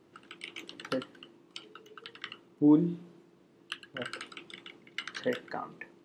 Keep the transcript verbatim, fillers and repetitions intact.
pool of thread count.